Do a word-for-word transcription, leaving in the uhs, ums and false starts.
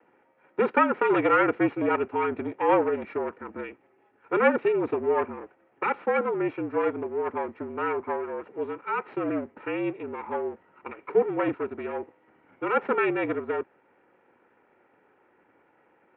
This kind of felt like it artificially added time to the already short campaign. Another thing was the Warthog. That final mission driving the Warthog through narrow corridors was an absolute pain in the hole, and I couldn't wait for it to be over. Now that's the main negatives out.